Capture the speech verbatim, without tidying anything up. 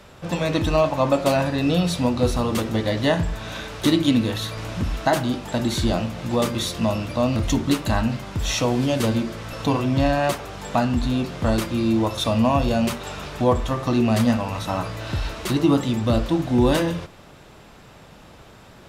Teman YouTube channel, apa kabar kalian hari ini? Semoga selalu baik-baik aja. Jadi gini guys, tadi tadi siang gue habis nonton cuplikan show-nya dari turnya Pandji Pragiwaksono yang World Tour kelimanya kalau nggak salah. Jadi tiba-tiba tuh gue